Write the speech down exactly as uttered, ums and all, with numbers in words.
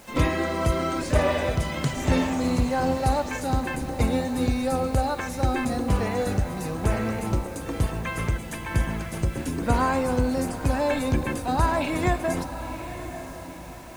Sing me a love song, hear me your love song and take me away. Violins playing, I hear them.